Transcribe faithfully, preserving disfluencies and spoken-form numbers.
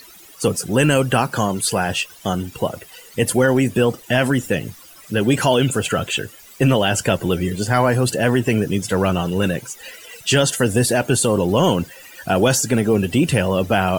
So it's linode.com slash unplug. It's where we've built everything that we call infrastructure in the last couple of years. It's how I host everything that needs to run on Linux. Just for this episode alone, uh, Wes is going to go into detail about